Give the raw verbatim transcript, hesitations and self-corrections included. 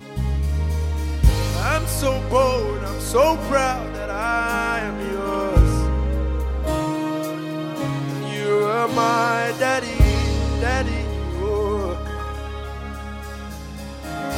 I'm so bold, I'm so proud that I am yours. You are my daddy, daddy.